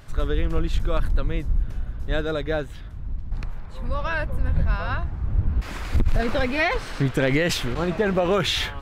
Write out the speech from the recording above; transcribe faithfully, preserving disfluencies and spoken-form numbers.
חברים, לא לשכוח תמיד יד על הגז. שמור על עצמך. אתה מתרגש? מתרגש, בוא ניתן בראש.